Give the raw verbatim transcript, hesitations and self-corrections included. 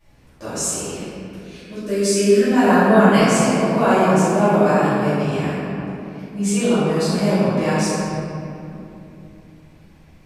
Tosi. Mutta jos siihen hämärään huoneeseen koko ajan se valoääni leviää, niin silloin myös on helpompi asua.